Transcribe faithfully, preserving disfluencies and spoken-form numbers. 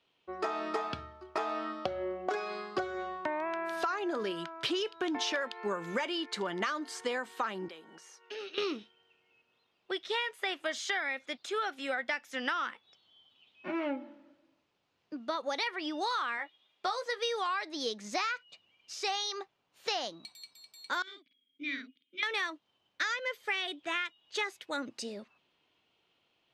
Finally, Peep and Chirp were ready to announce their findings. We can't say for sure if the two of you are ducks or not. But whatever you are, both of you are the exact same thing. Oh, no, no, no. I'm afraid that just won't do.